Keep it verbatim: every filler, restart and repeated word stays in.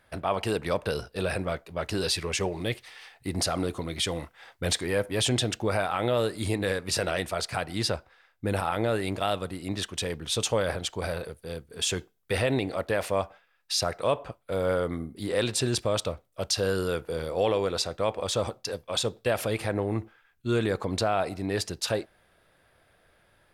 han bare var ked af at blive opdaget, eller han var, var ked af situationen, ikke? I den samlede kommunikation. Man skulle, jeg, jeg synes, han skulle have angret i hende, hvis han rent faktisk har det i sig, men har angret i en grad, hvor det er indiskutabelt, så tror jeg, at han skulle have øh, søgt behandling, og derfor sagt op øh, i alle tillidsposter, og taget øh, overlov eller sagt op, og så, og så derfor ikke have nogen yderligere kommentarer i de næste tre